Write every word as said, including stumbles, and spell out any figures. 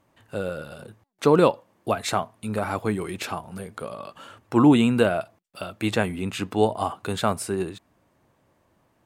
呃，周六晚上应该还会有一场那个不录音的呃 B 站语音直播啊，跟上次